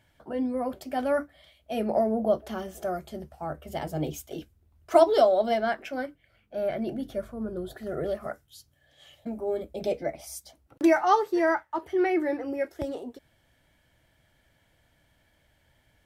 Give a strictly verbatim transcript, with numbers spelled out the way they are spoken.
when we're all together, um, or we'll go up to Asda to the park because it is a nice day. Probably all of them actually. Uh, I need to be careful with my nose because it really hurts. I'm going to get dressed. We are all here up in my room and we are playing it.